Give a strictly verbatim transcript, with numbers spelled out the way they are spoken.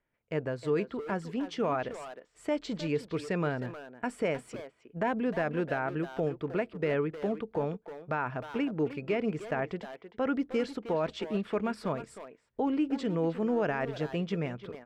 É das oito às vinte horas, sete dias por semana. Acesse w w w ponto blackberry ponto com barra playbook getting started para obter suporte e informações. Ou ligue de novo no horário de atendimento.